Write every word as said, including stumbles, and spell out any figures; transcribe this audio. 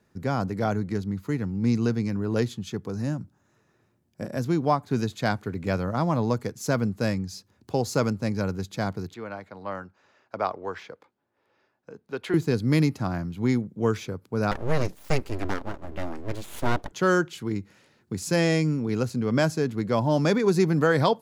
God, the God who gives me freedom, me living in relationship with him. As we walk through this chapter together, I want to look at seven things, pull seven things out of this chapter that you and I can learn about worship. The truth is, many times we worship without really thinking about what we're doing. We just show up at church, we, we sing, we listen to a message, we go home. Maybe it was even very helpful.